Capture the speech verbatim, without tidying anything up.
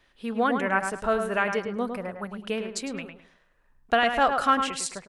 He wondered, I suppose, that I didn't look at it when he gave it to me. But I felt conscious